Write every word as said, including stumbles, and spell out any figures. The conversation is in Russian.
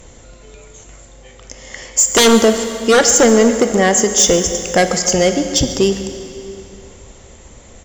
Standoff версия ноль пятнадцать шесть. Как установить читы.